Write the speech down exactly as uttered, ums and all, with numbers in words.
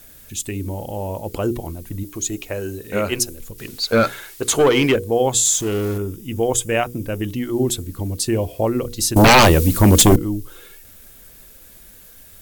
systemer og, og bredbånd, at vi lige pludselig ikke havde ja. internetforbindelse. Ja. Jeg tror egentlig, at vores, øh, i vores verden, der vil de øvelser, vi kommer til at holde, og de scenarier, vi kommer til at øve,